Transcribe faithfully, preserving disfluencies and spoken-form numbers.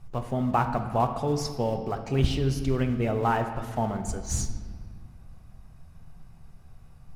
perform backup vocals for Blacklicious during their live performances.